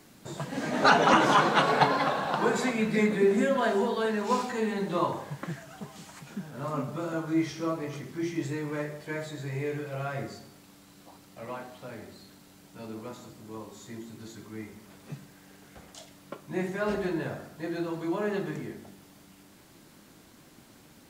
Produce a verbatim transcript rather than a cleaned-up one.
What's it you did down here, like, what line of work are you in, doll? Another bitter wee shrug, and she pushes the wet tresses of hair out her eyes. Her right plays. Now the rest of the world seems to disagree. No fella down there. Nobody that'll be worried about you.